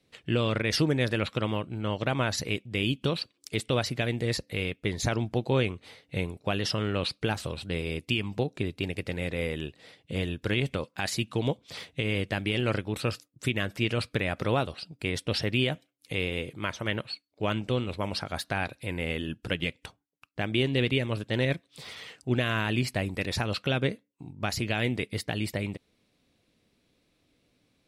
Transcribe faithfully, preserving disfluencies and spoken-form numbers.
los resúmenes de los cronogramas eh, de hitos. Esto básicamente es eh, pensar un poco en, en cuáles son los plazos de tiempo que tiene que tener el, el proyecto, así como eh, también los recursos financieros preaprobados, que esto sería eh, más o menos cuánto nos vamos a gastar en el proyecto. También deberíamos de tener una lista de interesados clave. Básicamente esta lista de interesados